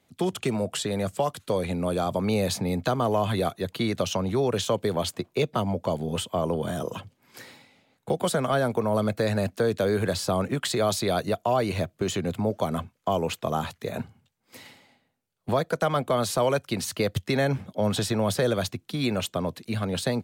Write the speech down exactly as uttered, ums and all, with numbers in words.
tutkimuksiin ja faktoihin nojaava mies, niin tämä lahja ja kiitos on juuri sopivasti epämukavuusalueella. Koko sen ajan, kun olemme tehneet töitä yhdessä, on yksi asia ja aihe pysynyt mukana alusta lähtien. Vaikka tämän kanssa oletkin skeptinen, on se sinua selvästi kiinnostanut ihan jo sen